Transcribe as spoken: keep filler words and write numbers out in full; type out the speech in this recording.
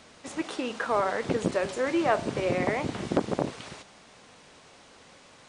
Here's the key card, because Doug's already up there.